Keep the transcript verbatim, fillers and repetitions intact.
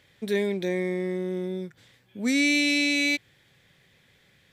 Doon, doon. We